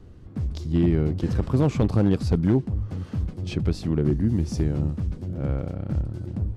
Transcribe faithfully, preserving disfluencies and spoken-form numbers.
qui est, euh, qui est très présent. Je suis en train de lire sa bio. Je sais pas si vous l'avez lu, mais c'est... Euh, euh,